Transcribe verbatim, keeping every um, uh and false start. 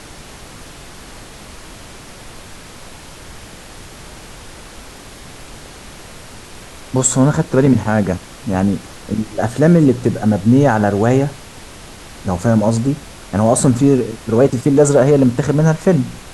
بص، هو انا خدت بالي من حاجه. يعني الافلام اللي بتبقى مبنيه على روايه، لو فاهم قصدي. يعني هو اصلا في روايه الفيل الازرق هي اللي متاخد منها الفيلم.